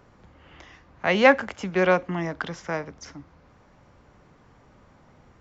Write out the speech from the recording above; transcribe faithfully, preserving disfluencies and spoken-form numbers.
а я как тебе рад моя красавица